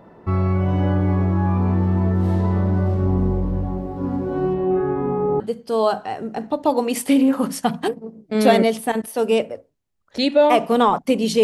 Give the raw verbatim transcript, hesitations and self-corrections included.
Ho detto, è è un po' poco misteriosa, cioè Mm, nel senso che, tipo? ecco no, ti dicevo.